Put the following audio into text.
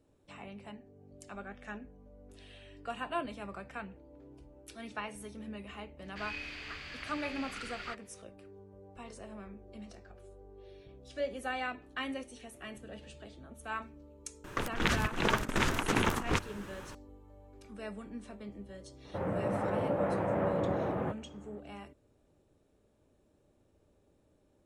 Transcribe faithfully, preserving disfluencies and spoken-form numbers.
teilen können. Aber Gott kann. Gott hat auch nicht, aber Gott kann. Und ich weiß, dass ich im Himmel geheilt bin, aber ich komme gleich nochmal zu dieser Frage zurück. Behalte es einfach mal im Hinterkopf. Ich will Jesaja einundsechzig, Vers eins mit euch besprechen. Und zwar sagt er, dass es eine Zeit geben wird, wo er Wunden verbinden wird, wo er Freiheit ausrufen wird und wo er